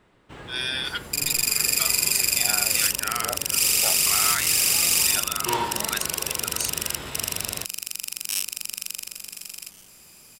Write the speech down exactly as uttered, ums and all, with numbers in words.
É, recomendo, caso você queira viajar pra praia, conhecer ela mais movimentação.